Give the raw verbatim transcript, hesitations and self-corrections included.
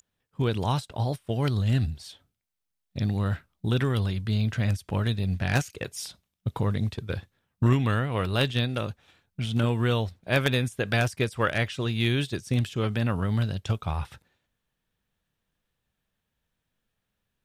who had lost all four limbs and were literally being transported in baskets. According to the rumor or legend, uh, there's no real evidence that baskets were actually used. It seems to have been a rumor that took off.